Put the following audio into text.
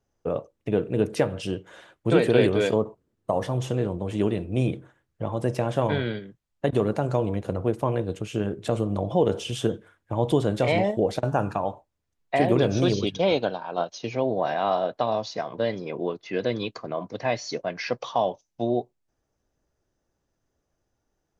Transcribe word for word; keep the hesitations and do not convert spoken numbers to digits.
呃那个那个酱汁，我就对觉得对对，有的时候早上吃那种东西有点腻，然后再加上嗯，它有的蛋糕里面可能会放那个就是叫做浓厚的芝士，然后做成叫什么哎。火山蛋糕，就哎，有点腻，我你说起觉得。这个来了，其实我呀倒想问你，我觉得你可能不太喜欢吃泡芙。